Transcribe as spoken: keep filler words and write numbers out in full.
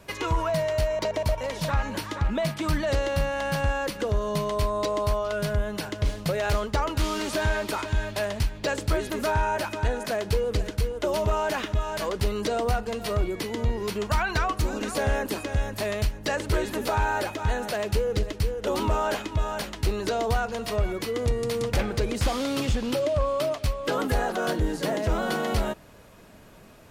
situation make you let go. Oh yeah, run down to the center, eh. Let's praise the Father, dance like David. No bother, all things are working for your good. Run down to the center, eh. Let's praise the Father, dance like David. No bother, things are working for your good. Let me tell you something you should know. Don't ever lose your joy.